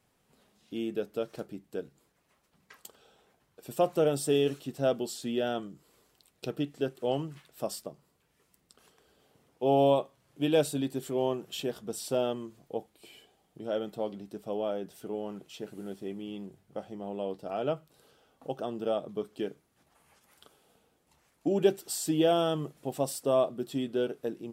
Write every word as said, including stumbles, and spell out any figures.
i detta kapitel. Författaren säger Kitab al-Siyam, kapitlet om fastan. Och vi läser lite från Sheikh Bassam och vi har även tagit lite fawaid från Sheikh Ibn Uthaymin rahimahullah ta'ala och andra böcker. Ordet siyam på fasta betyder